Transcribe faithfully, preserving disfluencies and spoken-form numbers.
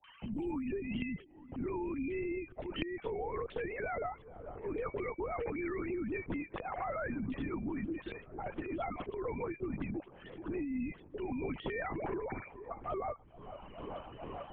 Bóyá yìí lórí kòtí tọwọ́rọ̀ sẹ́yìn lára. Orí ọ̀pọ̀lọpọ̀ àwọn oníròyìn ò jẹ́ kí àwọn ará ìlú ti lógún ìgbésẹ̀ àti ìlànà tó rọmọ ètò ìdìbò léyìí tó mú ṣe àmọ̀ràn